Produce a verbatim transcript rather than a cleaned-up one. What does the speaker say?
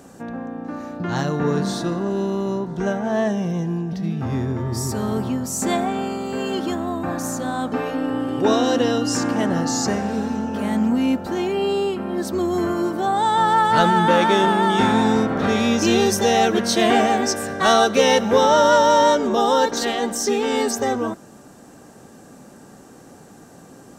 I was so blind to you. So you say you're sorry. What else can I say? Can we please move on? I'm begging you, please, is there a chance I'll get one more chance? Is there a